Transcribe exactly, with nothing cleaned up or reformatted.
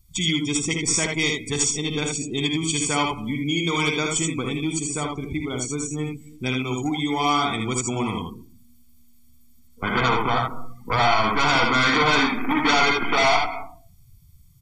to you, just take a second, just introduce, introduce yourself. You need no introduction, but introduce yourself to the people that's listening. Let them know who you are and what's going on. Go ahead, wow, go ahead, man. Go ahead. You got it, stop.